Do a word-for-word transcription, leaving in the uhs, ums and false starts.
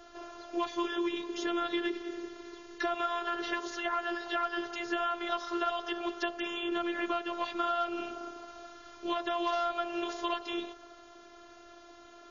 وحلو شمائله، كمال الحرص على التزام أخلاق المتقين من عباد الرحمن ودوام النصرة